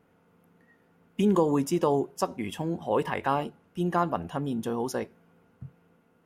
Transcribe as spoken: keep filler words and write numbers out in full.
邊個會知道鰂魚涌海堤街邊間雲吞麵最好食